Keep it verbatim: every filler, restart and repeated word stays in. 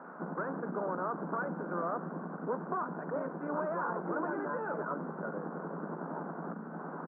Rents are going up, prices are up. We're fucked. I can't see a way out. What am I going to do?